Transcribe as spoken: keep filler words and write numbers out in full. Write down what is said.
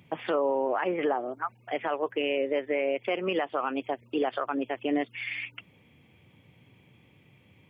caso aislado, ¿no? Es algo que desde CERMI las organiza- y las organizaciones